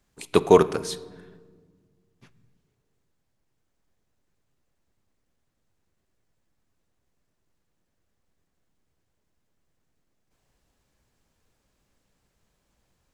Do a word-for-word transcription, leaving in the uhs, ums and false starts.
Un poquito cortas.